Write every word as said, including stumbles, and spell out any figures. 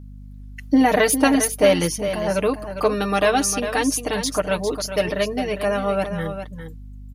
La resta d'esteles en cada grup commemorava cinc anys transcorreguts del regne de cada governant.